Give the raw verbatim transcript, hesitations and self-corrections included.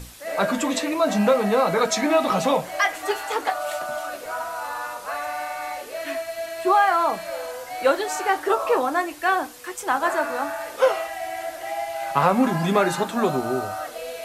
아 그쪽이 책임만 진다면야 내가 지금이라도 가서. 아 저, 잠깐. 좋아요. 여준 씨가 그렇게 원하니까 같이 나가자고요. 아무리 우리 말이 서툴러도